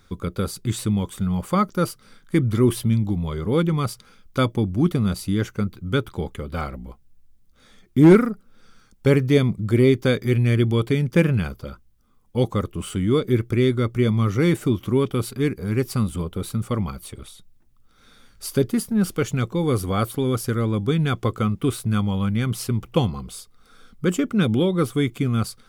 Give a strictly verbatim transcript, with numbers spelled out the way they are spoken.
kad tas išsimokslinimo faktas, kaip drausmingumo įrodymas, tapo būtinas ieškant bet kokio darbo. Ir perdėm greitą ir neribotą internetą, o kartu su juo ir prieiga prie mažai filtruotos ir recenzuotos informacijos. Statistinis pašnekovas Vaclovas yra labai nepakantus nemaloniems simptomams, bet šiaip neblogas vaikinas,